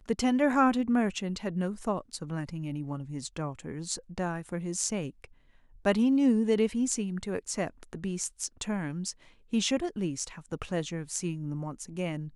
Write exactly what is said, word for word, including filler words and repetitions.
The tender-hearted merchant had no thoughts of letting any one of his daughters die for his sake, but he knew that if he seemed to accept the beast's terms, he should at least have the pleasure of seeing them once again,